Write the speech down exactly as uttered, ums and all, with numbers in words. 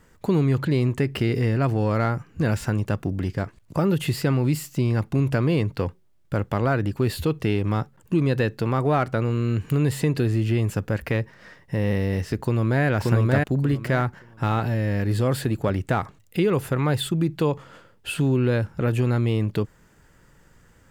con un mio cliente che eh, lavora nella sanità pubblica. Quando ci siamo visti in appuntamento per parlare di questo tema, lui mi ha detto: ma guarda, non, non ne sento esigenza, perché eh, secondo me la secondo sanità me, pubblica me... ha eh, risorse di qualità. E io lo fermai subito sul ragionamento.